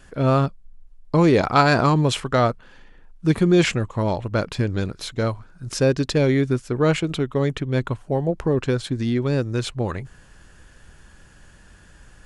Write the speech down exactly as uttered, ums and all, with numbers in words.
Uh, oh yeah, I almost forgot. The commissioner called about ten minutes ago and said to tell you that the Russians are going to make a formal protest to the U N this morning.